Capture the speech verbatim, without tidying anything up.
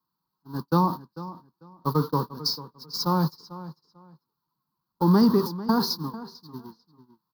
and the dark, the dark, the dark of a godless society. Or maybe it's personal to you.